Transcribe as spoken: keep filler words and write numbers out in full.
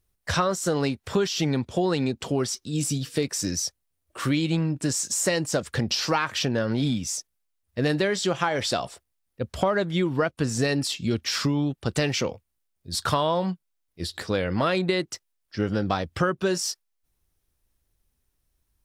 constantly pushing and pulling you towards easy fixes, creating this sense of contraction and ease. And then there's your higher self. The part of you represents your true potential. It's calm, it's clear-minded, driven by purpose,